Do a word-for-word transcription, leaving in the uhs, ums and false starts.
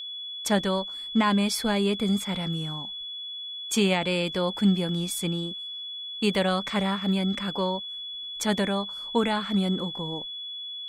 저도 남의 수하에 든 사람이요 제 아래에도 군병이 있으니 이더러 가라 하면 가고 저더러 오라 하면 오고